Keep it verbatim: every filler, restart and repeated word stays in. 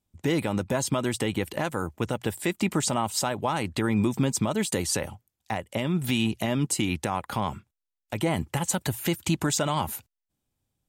big on the best Mother's Day gift ever with up to fifty percent off site-wide during Movement's Mother's Day sale at M V M T dot com. Again, that's up to fifty percent off.